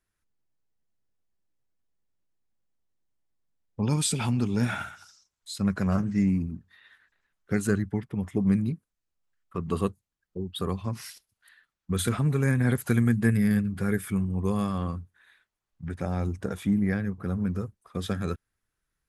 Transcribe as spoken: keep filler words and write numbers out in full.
والله بس الحمد لله. بس انا كان عندي كذا ريبورت مطلوب مني، فاتضغطت أوي بصراحة. بس الحمد لله يعني عرفت الم الدنيا، يعني انت عارف الموضوع بتاع التقفيل يعني وكلام من ده. خلاص احنا ده